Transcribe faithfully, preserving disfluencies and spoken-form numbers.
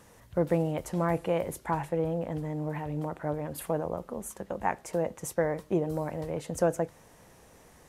we're bringing it to market, it's profiting, and then we're having more programs for the locals to go back to it to spur even more innovation. So it's like